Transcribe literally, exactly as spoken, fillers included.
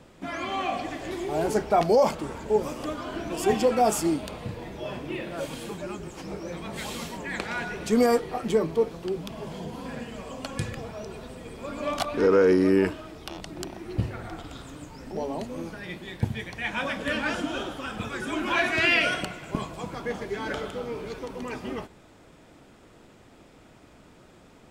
A essa que tá morto? Porra, não sei jogar assim. O time adiantou tudo. Peraí. Bolão. Tá errado aqui, mais um. Mais um, mais aí. Ó, ó a cabeça de área, eu tô, eu tô com mais uma.